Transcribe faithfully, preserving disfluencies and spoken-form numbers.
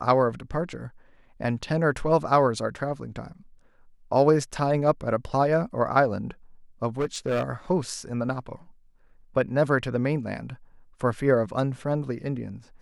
hour of departure, and ten or twelve hours our traveling time, always tying up at a playa or island, of which there are hosts in the Napo, but never to the mainland, for fear of unfriendly Indians